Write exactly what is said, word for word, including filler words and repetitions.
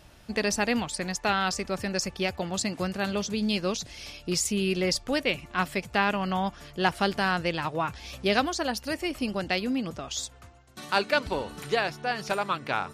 Interesaremos en esta situación de sequía cómo se encuentran los viñedos y si les puede afectar o no la falta del agua. Llegamos a las trece y cincuenta y un minutos. Al campo ya está en Salamanca.